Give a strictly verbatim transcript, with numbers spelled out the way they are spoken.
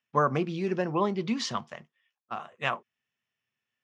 where maybe you'd have been willing to do something. Uh, now,